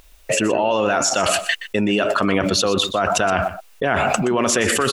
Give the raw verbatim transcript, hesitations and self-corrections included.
through all of that stuff in the upcoming episodes. But uh, yeah, we want to say first